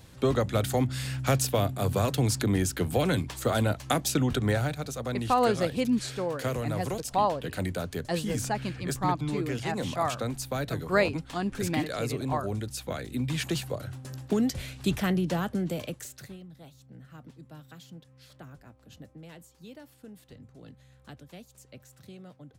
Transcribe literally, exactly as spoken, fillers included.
Bürgerplattform hat zwar erwartungsgemäß gewonnen, für eine absolute Mehrheit hat es aber nicht gereicht. Karol Nawrocki, der Kandidat der Peace, ist mit nur geringem Abstand Zweiter geworden. Es geht also in Runde zwei in die Stichwahl. Und die Kandidaten der Extremrechten haben überraschend stark abgeschnitten. Mehr als jeder Fünfte in Polen hat rechtsextreme und